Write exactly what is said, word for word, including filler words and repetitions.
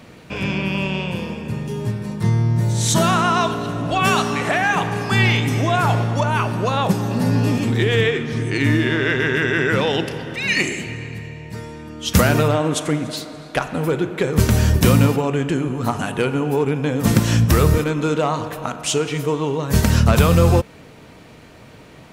Someone help me! Wow, wow, wow! Help me! Stranded on the streets, got nowhere to go. Don't know what to do, and I don't know what to know. Groping in the dark, I'm searching for the light. I don't know what